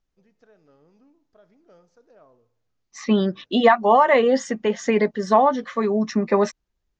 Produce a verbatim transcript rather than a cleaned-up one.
e treinando para a vingança dela. Sim, e agora esse terceiro episódio, que foi o último que eu